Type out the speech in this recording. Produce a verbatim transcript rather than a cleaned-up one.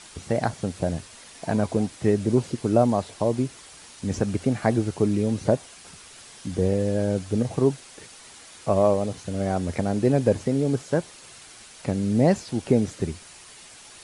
بس هي احسن سنه. انا كنت دروسي كلها مع صحابي، مثبتين حجز كل يوم سبت، ب... بنخرج. اه وانا في ثانويه عامه كان عندنا درسين يوم السبت، كان ماس وكيمستري.